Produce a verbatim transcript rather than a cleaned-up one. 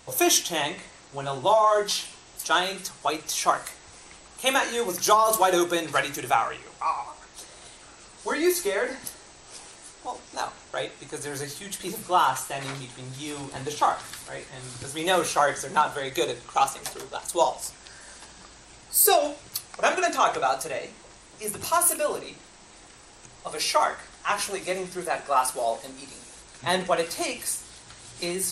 A fish tank when a large, giant white shark came at you with jaws wide open, ready to devour you. Ah. Were you scared? Well, no, right? Because there's a huge piece of glass standing between you and the shark, right? And as we know, sharks are not very good at crossing through glass walls. So, what I'm going to talk about today is the possibility of a shark actually getting through that glass wall and eating you. And what it takes is